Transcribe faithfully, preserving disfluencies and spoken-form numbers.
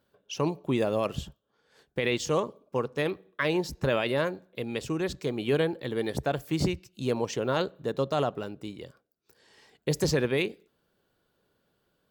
som cuidadors. Per això, portem anys treballant en mesures que milloren el benestar físic i emocional de tota la plantilla. Este servei